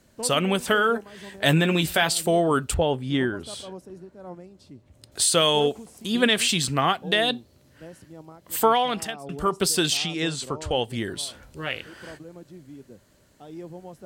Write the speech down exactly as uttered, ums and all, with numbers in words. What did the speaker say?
son with her, and then we fast forward twelve years. So even if she's not dead, for all intents and purposes, she is for twelve years. Right.